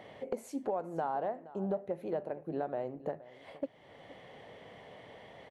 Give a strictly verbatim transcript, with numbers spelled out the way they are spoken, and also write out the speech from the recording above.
e si può andare in doppia fila tranquillamente.